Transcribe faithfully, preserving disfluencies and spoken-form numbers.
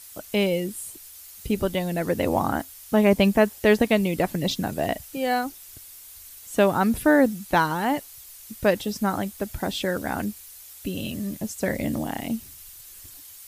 is people doing whatever they want. Like, I think that there's like a new definition of it. Yeah. So I'm for that, but just not like the pressure around being a certain way.